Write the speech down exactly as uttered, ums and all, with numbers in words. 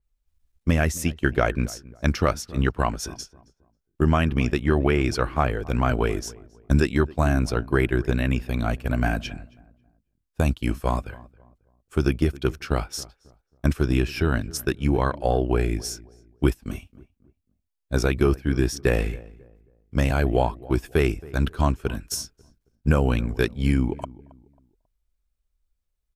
May I seek your guidance and trust in your promises. Remind me that your ways are higher than my ways, and that your plans are greater than anything I can imagine. Thank you, Father, for the gift of trust and for the assurance that you are always with me. As I go through this day, may I walk with faith and confidence, knowing that you are